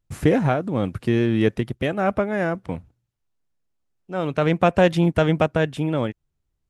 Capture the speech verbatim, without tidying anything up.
Ferrado, mano, porque ia ter que penar pra ganhar, pô. Não, não tava empatadinho, tava empatadinho, não.